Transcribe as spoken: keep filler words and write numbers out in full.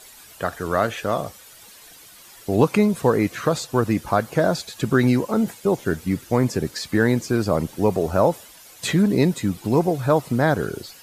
Doctor Raj Shah. Looking for a trustworthy podcast to bring you unfiltered viewpoints and experiences on global health? Tune into Global Health Matters,